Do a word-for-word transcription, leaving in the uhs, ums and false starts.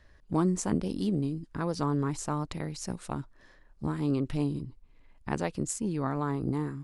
One Sunday evening, I was on my solitary sofa, lying in pain, as I can see you are lying now.